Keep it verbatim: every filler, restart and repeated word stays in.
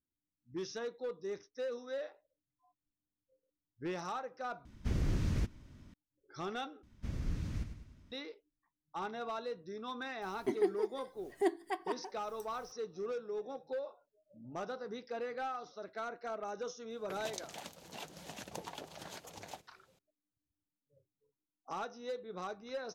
विषय को देखते हुए बिहार का खनन आने वाले दिनों में यहाँ के लोगों को, इस कारोबार से जुड़े लोगों को मदद भी करेगा और सरकार का राजस्व भी बढ़ाएगा। आज ये विभागीय